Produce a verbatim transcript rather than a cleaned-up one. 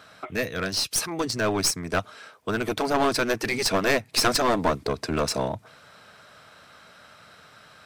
네, 열한 시 십삼 분 지나고 있습니다. 오늘은 교통 상황을 전해드리기 전에 기상청 한번 또 들러서